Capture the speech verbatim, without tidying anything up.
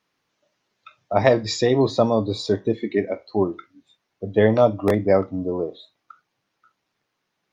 I have disabled some of the certificate authorities, but they're not grayed out in the list.